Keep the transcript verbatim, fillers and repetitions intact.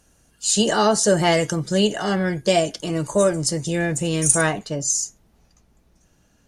She also had a complete armoured deck in accordance with European practice.